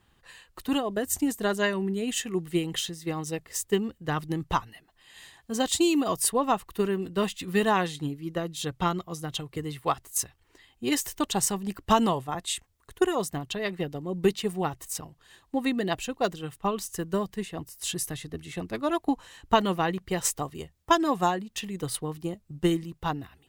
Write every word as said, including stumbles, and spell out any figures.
które obecnie zdradzają mniejszy lub większy związek z tym dawnym Panem. Zacznijmy od słowa, w którym dość wyraźnie widać, że Pan oznaczał kiedyś władcę. Jest to czasownik panować, który oznacza, jak wiadomo, bycie władcą. Mówimy na przykład, że w Polsce do tysiąc trzysta siedemdziesiątego roku panowali Piastowie. Panowali, czyli dosłownie byli panami.